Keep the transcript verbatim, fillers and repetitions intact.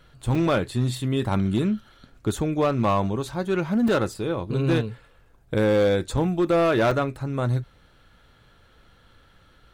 정말 진심이 담긴 그 송구한 마음으로 사죄를 하는 줄 알았어요. 그런데 음. 에, 전부 다 야당 탓만 했고